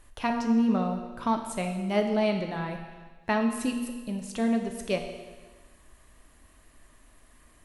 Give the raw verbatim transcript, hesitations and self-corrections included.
Captain Nemo, Conseil, Ned Land, and I found seats in the stern of the skiff.